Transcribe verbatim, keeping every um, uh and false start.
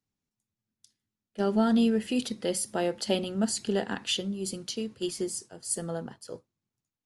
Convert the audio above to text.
Galvani refuted this by obtaining muscular action using two pieces of similar metal.